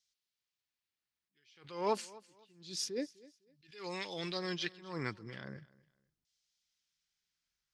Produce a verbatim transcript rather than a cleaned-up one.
Shadow of ikincisi. Bir de onu, ondan öncekini oynadım yani.